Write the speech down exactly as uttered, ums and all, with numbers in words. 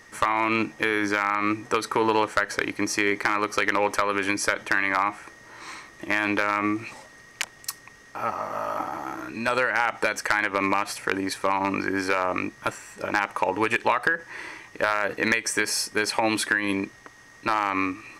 phone is um, those cool little effects that you can see. It kind of looks like an old television set turning off. And um, uh, another app that's kind of a must for these phones is um, a th an app called Widget Locker. Uh, it makes this this home screen um,